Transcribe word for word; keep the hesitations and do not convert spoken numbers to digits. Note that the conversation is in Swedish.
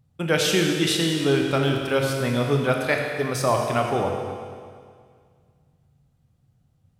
hundratjugo kilo utan utrustning och hundratrettio med sakerna på.